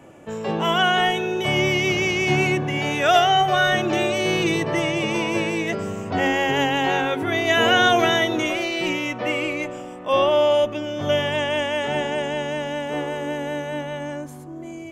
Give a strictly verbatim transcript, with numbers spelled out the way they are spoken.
I need thee, oh, I need thee. Every hour I need thee. Oh, bless